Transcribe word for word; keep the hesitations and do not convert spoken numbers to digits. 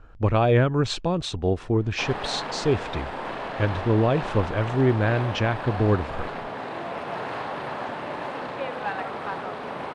but I am responsible for the ship's safety and the life of every man Jack aboard of her.